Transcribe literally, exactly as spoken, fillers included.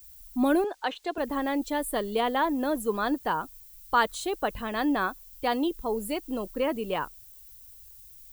म्हणून अष्टप्रधानांच्या सल्ल्याला न जुमानता पाचशे पठाणांना त्यांनी फौजेत नोकऱ्या दिल्या.